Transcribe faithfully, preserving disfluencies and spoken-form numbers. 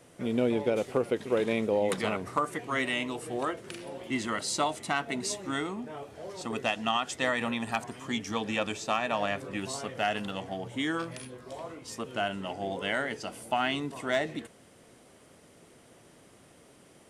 You know you've got a perfect right angle all the time. You've got a perfect right angle for it. These are a self-tapping screw, so with that notch there, I don't even have to pre-drill the other side. All I have to do is slip that into the hole here, slip that into the hole there. It's a fine thread.